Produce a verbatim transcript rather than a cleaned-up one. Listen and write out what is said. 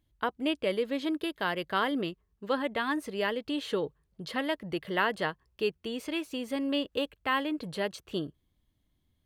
अपने टेलीविशन के कार्यकाल में वह डांस रियैलिटी शो, झलक दिखला जा के तीसरे सीज़न में एक टैलेंट जज थीं।